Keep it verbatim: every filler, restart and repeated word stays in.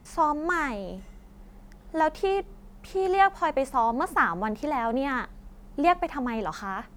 ซ้อมใหม่แล้วที่พี่เรียกพลอยไปซ้อมเมื่อสามวันที่แล้วเนี่ยเรียกไปทำไมเหรอคะ